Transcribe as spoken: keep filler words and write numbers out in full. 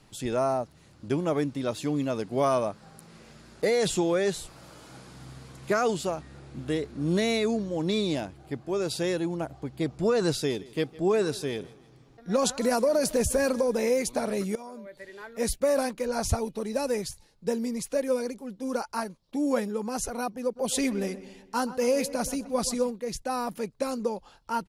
de una ventilación inadecuada. Eso es causa de neumonía, que puede ser una, que puede ser, que puede ser. Los criadores de cerdo de esta región esperan que las autoridades del Ministerio de Agricultura actúen lo más rápido posible ante esta situación que está afectando a